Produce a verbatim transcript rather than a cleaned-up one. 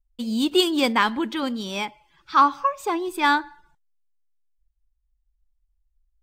一定也难不住你。好好想一想。